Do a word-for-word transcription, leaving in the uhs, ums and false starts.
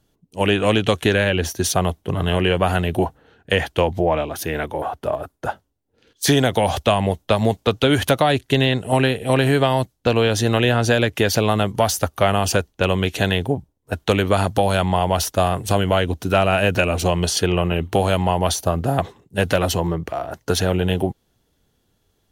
oli, oli toki rehellisesti sanottuna, niin oli jo vähän niin kuin ehtoon puolella siinä kohtaa, että siinä kohtaa, mutta, mutta että yhtä kaikki niin oli, oli hyvä ottelu ja siinä oli ihan selkeä sellainen vastakkainasettelu, mikä niin kuin, että oli vähän Pohjanmaa vastaan, Sami vaikutti täällä Etelä-Suomessa silloin, niin Pohjanmaa vastaan tämä Etelä-Suomen pää, että se oli niin kuin